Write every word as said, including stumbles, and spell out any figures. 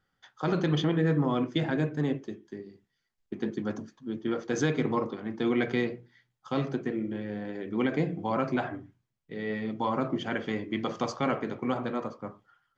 خلطة البشاميل ديت، ما هو في حاجات تانية بتت... بت- بتبقى بتبقى في تذاكر برضه. يعني انت يقول لك ايه، خلطة ال... بيقول لك ايه، بهارات لحم، إيه بهارات مش عارف ايه، بيبقى في تذكرة كده، كل واحدة لها تذكرة.